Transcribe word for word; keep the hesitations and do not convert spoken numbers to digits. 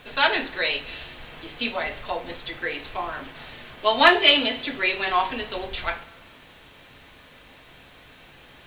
The sun is gray. You see why it's called Mister Gray's farm. Well, one day Mister Gray went off in his old truck